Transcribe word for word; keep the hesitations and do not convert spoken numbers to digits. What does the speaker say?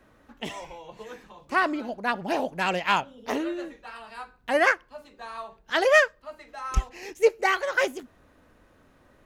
โอ้โหถ้ามีหกดาวผมให้หกดาวเลยอ้าวสิบดาวเหรอครับอะไรนะถ้าสิบดาวอะไรนะถ้าสิบดาวสิบดาวก็ต้องให้สิบ